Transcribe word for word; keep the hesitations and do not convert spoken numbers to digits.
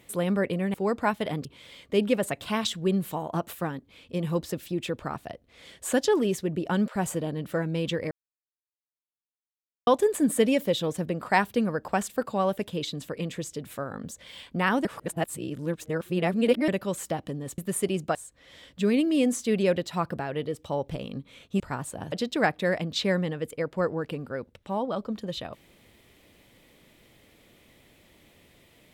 Lambert Internet for-profit entity. They'd give us a cash windfall up front in hopes of future profit. Such a lease would be unprecedented for a major airline. Consultants and city officials have been crafting a request for qualifications for interested firms. Now that's their feet. I'm getting a critical step in this. The city's budget. Joining me in studio to talk about it is Paul Payne. He's process budget director and chairman of its airport working group. Paul, welcome to the show.